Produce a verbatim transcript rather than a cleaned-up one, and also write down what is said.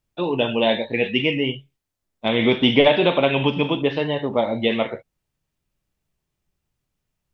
Tuh udah mulai agak keringet dingin nih. Nah minggu tiga tuh udah pada ngebut-ngebut biasanya tuh Pak agen market.